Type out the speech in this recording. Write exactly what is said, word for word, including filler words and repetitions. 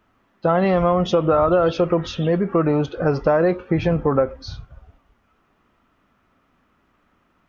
Tiny amounts of the other isotopes may be produced as direct fission products.